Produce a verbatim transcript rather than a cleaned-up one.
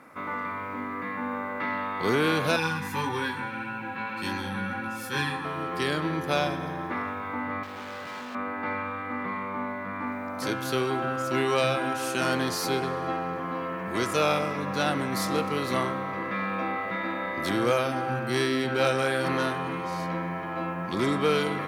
We're half awake in a fake empire, tiptoe through our shiny city with our diamond slippers on, do our gay ballet nights, bluebird